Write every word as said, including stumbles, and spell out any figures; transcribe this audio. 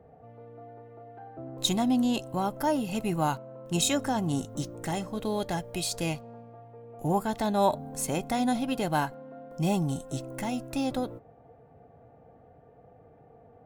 ちなみに若いヘビはにしゅうかんにいっかいほど脱皮して、大型の成体のヘビでは年にいっかい程度。